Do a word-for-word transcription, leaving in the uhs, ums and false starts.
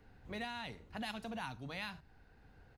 ไม่ได้ถ้าได้เขาจะมาด่ากูไหมอะ